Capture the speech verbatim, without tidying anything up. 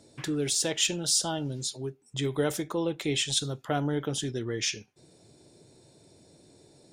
to their section assignments with geographical locations in the primary consideration.